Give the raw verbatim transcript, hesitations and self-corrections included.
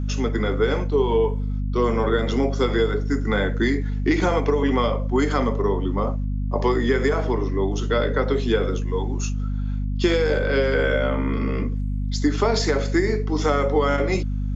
με την ΕΔΕΜ, το, τον οργανισμό που θα διαδεχτεί την ΑΕΠ. Είχαμε πρόβλημα που είχαμε πρόβλημα από, για διάφορους λόγους, εκατό χιλιάδες λόγους. Και ε, στη φάση αυτή που, θα, που ανοίγει